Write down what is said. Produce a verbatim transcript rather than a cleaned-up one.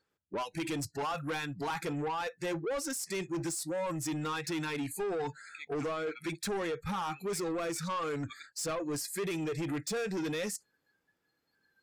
While Picken's blood ran black and white, there was a stint with the Swans in nineteen eighty-four, although Victoria Park was always home, so it was fitting that he'd return to the nest